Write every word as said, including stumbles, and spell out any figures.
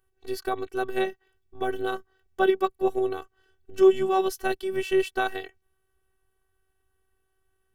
जिसका मतलब है बढ़ना, परिपक्व होना, जो युवावस्था की विशेषता है।